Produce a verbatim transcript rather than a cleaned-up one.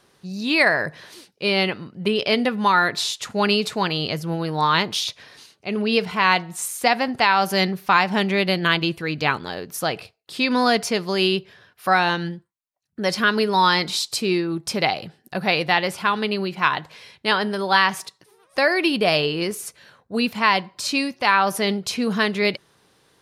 year. In the end of March twenty twenty is when we launched, and we have had seven thousand five hundred ninety-three downloads, like cumulatively from the time we launched to today. Okay, that is how many we've had. Now, in the last thirty days, we've had two thousand two hundred